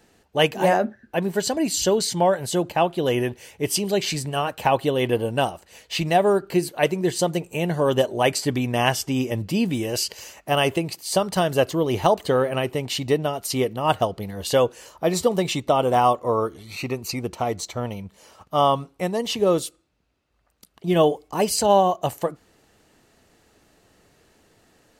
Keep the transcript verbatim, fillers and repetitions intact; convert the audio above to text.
Like, yeah. I, I mean, for somebody so smart and so calculated, it seems like she's not calculated enough. She never, because I think there's something in her that likes to be nasty and devious, and I think sometimes that's really helped her, and I think she did not see it not helping her. So I just don't think she thought it out, or she didn't see the tides turning. Um, and then she goes, you know, I saw a... Fr-